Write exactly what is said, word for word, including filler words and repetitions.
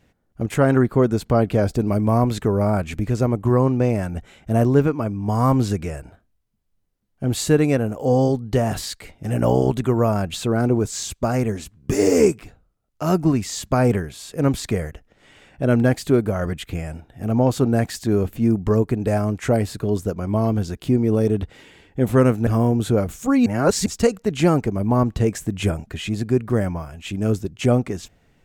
I'm trying to record this podcast in my mom's garage because I'm a grown man and I live at my mom's again. I'm sitting at an old desk in an old garage surrounded with spiders, big, ugly spiders, and I'm scared. And I'm next to a garbage can, and I'm also next to a few broken down tricycles that my mom has accumulated in front of homes who have free houses. Take the junk, and my mom takes the junk because she's a good grandma and she knows that junk is